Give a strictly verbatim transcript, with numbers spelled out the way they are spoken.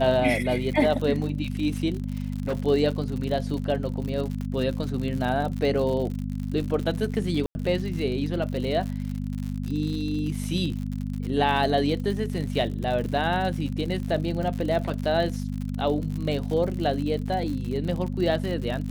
la, la dieta fue muy difícil, no podía consumir azúcar, no comía, podía consumir nada, pero lo importante es que se llegó al peso y se hizo la pelea. Y sí, la, la dieta es esencial, la verdad. Si tienes también una pelea pactada es aún mejor la dieta y es mejor cuidarse desde antes.